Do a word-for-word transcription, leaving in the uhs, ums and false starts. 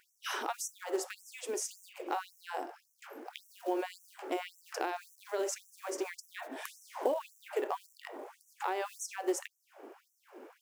I'm sorry, there's been a huge mistake. Uh, uh, you're a woman, and um, you really seem to be wasting your time. Or you could own it. I always had this